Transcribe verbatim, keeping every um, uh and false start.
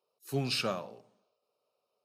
Funchal